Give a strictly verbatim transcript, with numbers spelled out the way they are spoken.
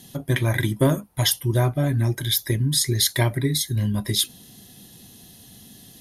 Per la riba pasturava en altres temps les cabres en el mateix punt.